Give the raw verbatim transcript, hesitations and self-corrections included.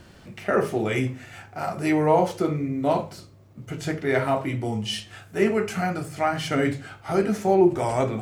Carefully, uh, they were often not particularly a happy bunch. They were trying to thrash out how to follow God and